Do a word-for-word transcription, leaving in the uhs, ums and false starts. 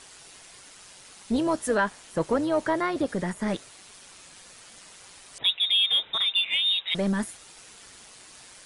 荷物はそこに置かないでください。食べます。